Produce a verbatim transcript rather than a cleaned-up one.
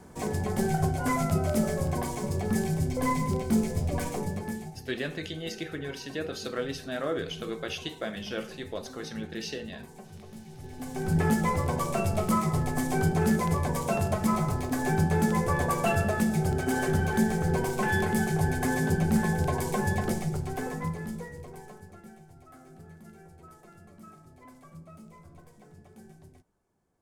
Студенты кенийских университетов собрались в Найроби, чтобы почтить память жертв японского землетрясения.